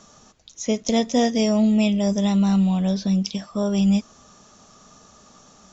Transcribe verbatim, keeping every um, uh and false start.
Se trata de un melodrama amoroso entre jóvenes.